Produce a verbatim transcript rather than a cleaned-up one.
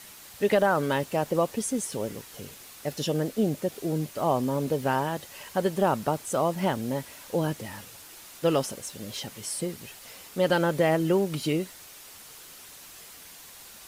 brukade anmärka att det var precis så det låg till, eftersom en intet ont anande värld hade drabbats av henne och Adele. Då låtsades Venetia bli sur, medan Adele log djupt.